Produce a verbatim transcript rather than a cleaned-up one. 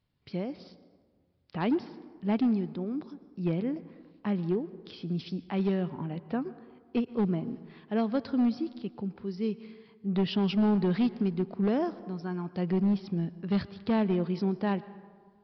pièce, times, la ligne d'ombre, iel, alio, qui signifie ailleurs en latin, et omen. Alors votre musique est composée de changements de rythme et de couleur dans un antagonisme vertical et horizontal